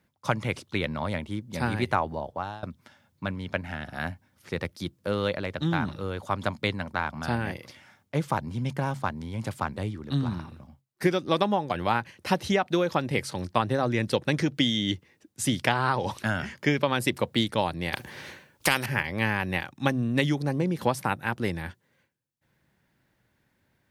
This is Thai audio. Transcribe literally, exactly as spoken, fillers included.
คอนเท็กซ์เปลี่ยนเนาะอย่างที่อย่างที่พี่เต่าบอกว่ามันมีปัญหาเศรษฐกิจเอ่ยอะไรต่างๆเอ่ยความจำเป็นต่างๆมาไอ้ฝันที่ไม่กล้าฝันนี้ยังจะฝันได้อยู่หรือเปล่าเนาะคือเราต้องมองก่อนว่าถ้าเทียบด้วยคอนเท็กซ์ของตอนที่เราเรียนจบนั่นคือปีสี่สิบเก้าอ่าคือประมาณสิบกว่าปีก่อนเนี่ยการหางานเนี่ยมันในยุคนั้นไม่มีคำว่าสตาร์ทอัพเลยนะ